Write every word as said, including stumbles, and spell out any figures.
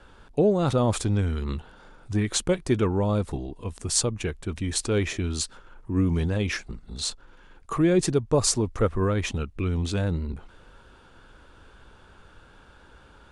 All that afternoon, the expected arrival of the subject of Eustatia's ruminations created a bustle of preparation at Bloom's End.